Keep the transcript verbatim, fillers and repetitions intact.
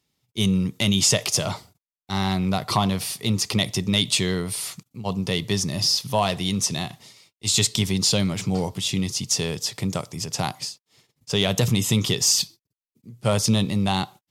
in any sector. And that kind of interconnected nature of modern day business via the internet is just giving so much more opportunity to to conduct these attacks. So yeah, I definitely think it's pertinent in that